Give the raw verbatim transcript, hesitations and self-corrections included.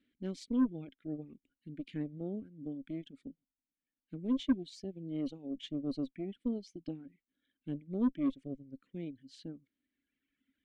Now Snow White grew up and became more and more beautiful, and when she was seven years old she was as beautiful as the day, and more beautiful than the Queen herself.